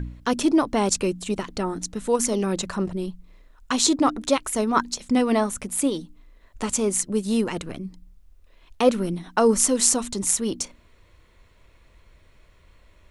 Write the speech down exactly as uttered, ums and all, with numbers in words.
I could not bear to go through that dance before so large a company. I should not object so much if no one else could see. That is, with you, Edwin. Edwin, oh, so soft and sweet.